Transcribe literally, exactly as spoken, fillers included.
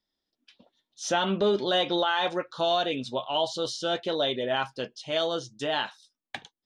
Some bootleg live recordings were also circulated after Taylor's death.